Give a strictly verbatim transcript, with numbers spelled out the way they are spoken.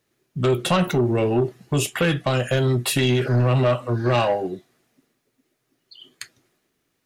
The title role was played by N T Rama Rao.